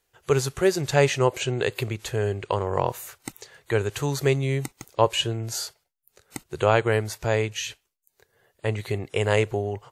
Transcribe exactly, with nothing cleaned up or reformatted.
But as a presentation option, it can be turned on or off. Go to the Tools menu, Options, the Diagrams page, and you can enable